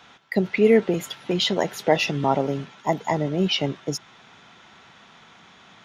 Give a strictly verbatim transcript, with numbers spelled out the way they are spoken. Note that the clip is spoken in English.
Computer-based facial expression modeling and animation is